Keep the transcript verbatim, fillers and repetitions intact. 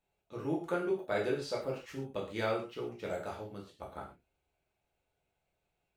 روپ کنڈُک پیدل سفر چھُ بگیال چٮ۪و چراگاہَو منٛزۍ پکان۔